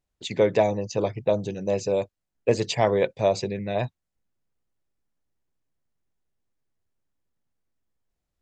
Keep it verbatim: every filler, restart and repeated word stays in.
you go down into like a dungeon and there's a there's a chariot person in there.